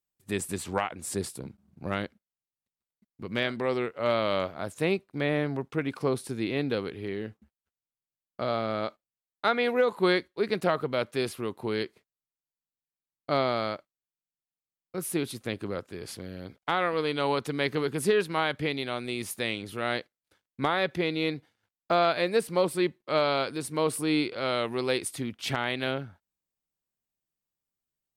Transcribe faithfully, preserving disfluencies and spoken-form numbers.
this this rotten system, right? But man, brother, uh, I think, man, we're pretty close to the end of it here. Uh, I mean, real quick, we can talk about this real quick. Uh, let's see what you think about this, man. I don't really know what to make of it, because here's my opinion on these things, right? My opinion, uh, and this mostly, uh, this mostly uh, relates to China.